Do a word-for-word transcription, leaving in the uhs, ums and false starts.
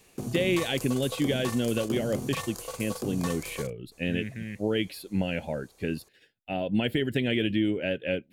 Day, I can let you guys know that we are officially canceling those shows, and it mm-hmm. breaks my heart because uh, my favorite thing I get to do at, at